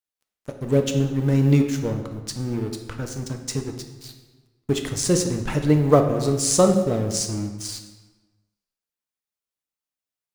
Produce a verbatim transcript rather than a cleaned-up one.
that the regiment remain neutral and continue its present activities, which consisted in peddling rubbers and sunflower seeds.